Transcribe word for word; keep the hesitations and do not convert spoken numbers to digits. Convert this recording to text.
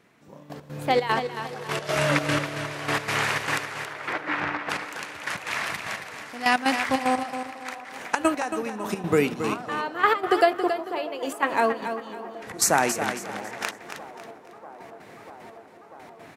سلام. Salamat po. Anong gagawin mo, Kimberly? Um, hahantugan-tugan ko kayo ng isang awitin. Husay.